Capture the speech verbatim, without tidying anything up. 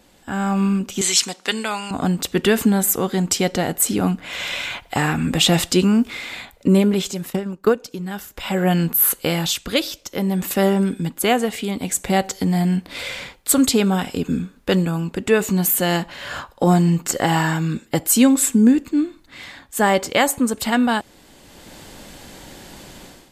ähm, die sich mit Bindung und bedürfnisorientierter Erziehung ähm, beschäftigen, nämlich dem Film Good Enough Parents. Er spricht in dem Film mit sehr, sehr vielen ExpertInnen zum Thema eben Bindung, Bedürfnisse und ähm, Erziehungsmythen. Seit ersten September